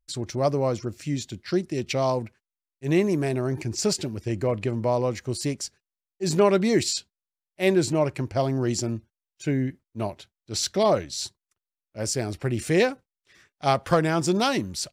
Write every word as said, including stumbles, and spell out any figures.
or to otherwise refuse to treat their child in any manner inconsistent with their God-given biological sex is not abuse and is not a compelling reason to not disclose. That sounds pretty fair. Uh, pronouns and names.